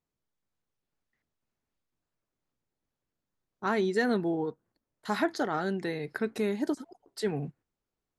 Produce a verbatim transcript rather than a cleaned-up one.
아, 이제는 뭐 다 할 줄 아는데 그렇게 해도 상관없지 뭐.